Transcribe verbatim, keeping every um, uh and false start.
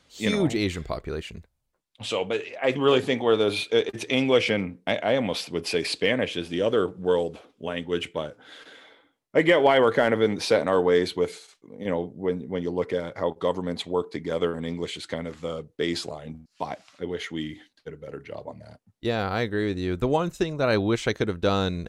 huge you know. Asian population. So, but I really think where there's, it's English and I, I almost would say Spanish is the other world language, but I get why we're kind of in set in our ways with, you know, when, when you look at how governments work together and English is kind of the baseline, but I wish we did a better job on that. Yeah, I agree with you. The one thing that I wish I could have done